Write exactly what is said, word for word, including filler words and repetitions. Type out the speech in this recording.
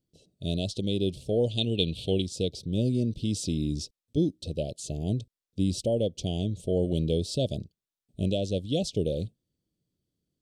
An estimated four hundred forty-six million P Cs boot to that sound, the startup chime for Windows seven. And as of yesterday,